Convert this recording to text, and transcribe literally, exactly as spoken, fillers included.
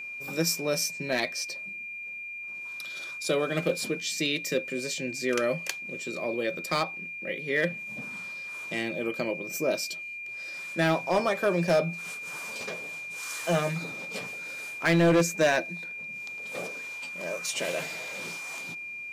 this list next. So we're going to put switch C to position zero, which is all the way at the top, right here, and it'll come up with this list. Now, on my Carbon Cub, um, I noticed that, yeah, let's try to,